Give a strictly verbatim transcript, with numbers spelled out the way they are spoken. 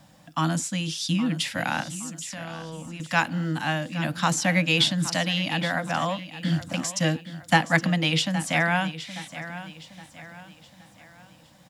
honestly huge honestly, for us. Huge so for us. We've gotten a you know cost segregation cost study segregation under our belt, under thanks our to that recommendation, that Sarah. Recommendation, Sarah.